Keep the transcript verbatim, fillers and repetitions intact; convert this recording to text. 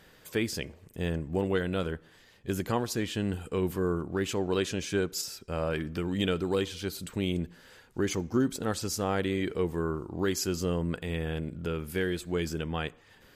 facing in one way or another is the conversation over racial relationships, uh, the you know the relationships between racial groups in our society, over racism and the various ways that it might